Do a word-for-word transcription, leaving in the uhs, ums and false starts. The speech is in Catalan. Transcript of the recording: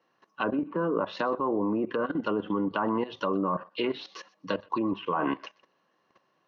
Habita la selva humida de les muntanyes del nord-est de Queensland.